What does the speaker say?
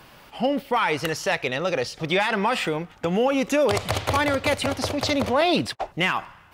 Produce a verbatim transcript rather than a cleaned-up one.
Home fries in a second, and look at this. But you add a mushroom, the more you do it, the finer it gets. You don't have to switch any blades. Now,